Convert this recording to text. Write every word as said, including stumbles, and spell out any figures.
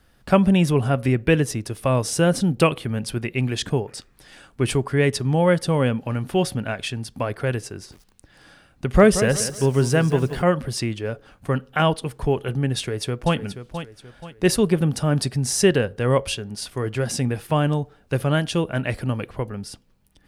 Companies will have the ability to file certain documents with the English court, which will create a moratorium on enforcement actions by creditors. The process, the process will resemble the current procedure for an out-of-court administrator appointment. This will give them time to consider their options for addressing their final, their financial and economic problems.